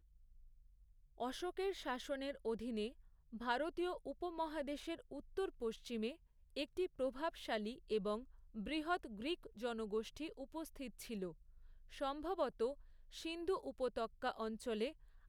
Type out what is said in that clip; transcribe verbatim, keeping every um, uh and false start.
অশোকের শাসনের অধীনে, ভারতীয় উপমহাদেশের উত্তর পশ্চিমে একটি প্রভাবশালী এবং বৃহৎ গ্রীক জনগোষ্ঠী উপস্থিত ছিল, সম্ভবত সিন্ধু উপত্যকা অঞ্চলে।